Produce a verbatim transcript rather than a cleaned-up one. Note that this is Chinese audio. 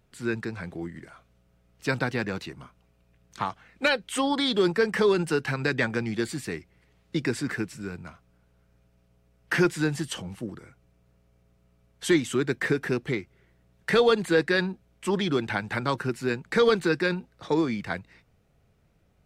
智恩跟韩国瑜啊，这样大家了解吗？好，那朱立伦跟柯文哲谈的两个女的是谁？一个是柯智恩啊，柯智恩是重复的，所以所谓的柯柯配，柯文哲跟朱立伦谈谈到柯智恩，柯文哲跟侯友宜谈